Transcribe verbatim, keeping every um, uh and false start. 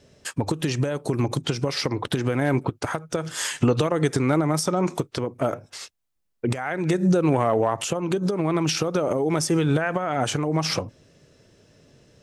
ما كنتش باكل، ما كنتش بشرب، ما كنتش بنام، كنت حتى لدرجة ان انا مثلا كنت ببقى جعان جدا وع- وعطشان جدا وانا مش راضي اقوم اسيب اللعبة عشان اقوم اشرب.